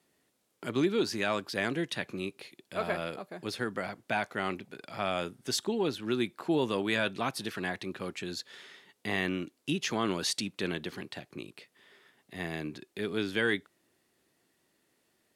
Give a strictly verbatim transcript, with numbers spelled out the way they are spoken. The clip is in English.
I believe it was the Alexander technique. Okay, uh, okay. Was her back- background. Uh, the school was really cool, though. We had lots of different acting coaches, and each one was steeped in a different technique. And it was very